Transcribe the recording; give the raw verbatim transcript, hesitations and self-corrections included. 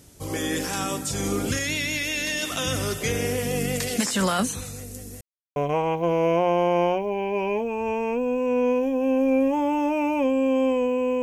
Me how to live again. Mister Love?